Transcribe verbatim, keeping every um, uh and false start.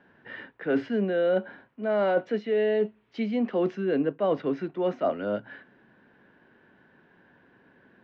可是呢，那这些基金投资人的报酬是多少呢？